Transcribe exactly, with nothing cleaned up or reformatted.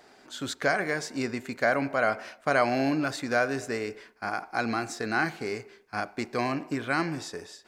sus cargas y edificaron para Faraón las ciudades de uh, almacenaje, uh, Pitón y Rameses.